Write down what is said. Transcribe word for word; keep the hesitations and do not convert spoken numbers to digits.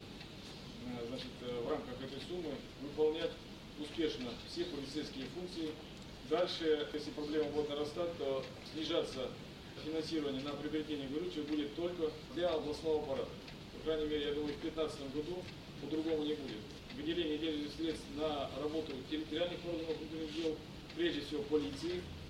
значит, в рамках этой суммы выполнять успешно все полицейские функции. Дальше, если проблема будет нарастать, то снижаться финансирование на приобретение горючего будет только для областного аппарата. По крайней мере, я думаю, в две тысячи пятнадцатом году по-другому не будет. Выделение денежных средств на работу территориальных органов внутренних дел, прежде всего полиции,